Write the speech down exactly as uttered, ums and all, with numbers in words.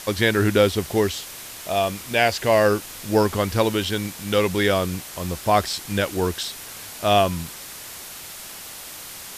Alexander, who does, of course, um, NASCAR work on television, notably on, on the Fox networks. Um,